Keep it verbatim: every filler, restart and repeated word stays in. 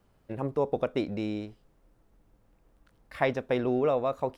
ทำตัวปกติดีใครจะไปรู้เราว่าเขา